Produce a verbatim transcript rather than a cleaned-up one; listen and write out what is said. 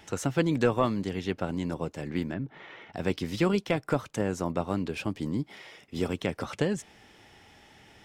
symphonique de Rome dirigé par Nino Rota lui-même, avec Viorica Cortez en baronne de Champigny. Viorica Cortez